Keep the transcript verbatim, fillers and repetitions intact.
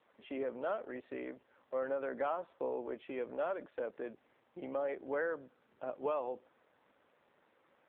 which ye have not received, or another gospel which ye have not accepted, ye might wear uh, well